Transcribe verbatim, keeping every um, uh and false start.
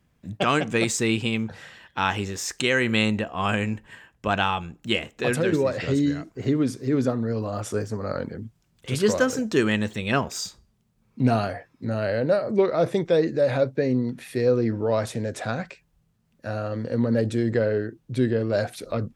Don't V C him. Uh, he's a scary man to own. But um, yeah, I'll tell you what, he he was he was unreal last season when I owned him. Just he just quietly. doesn't do anything else. No, no, no. Look, I think they, they have been fairly right in attack, um, and when they do go do go left, I